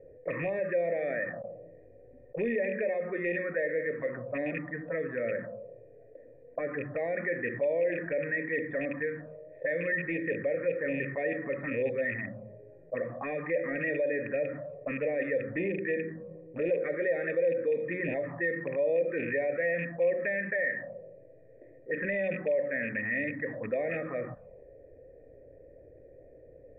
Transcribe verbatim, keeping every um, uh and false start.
कहाँ जा रहा है, कोई एंकर आपको ये नहीं बताएगा कि पाकिस्तान किस तरफ जा रहा है। पाकिस्तान के डिफॉल्ट करने के चांसेस सेवेंटी से बढ़कर सेवेंटी फाइव परसेंट हो गए हैं और आगे आने वाले दस पंद्रह या बीस दिन मतलब अगले आने वाले दो तीन हफ्ते बहुत ज़्यादा इम्पोर्टेंट है। इतने इम्पोर्टेंट हैं कि खुदा ना खास्ता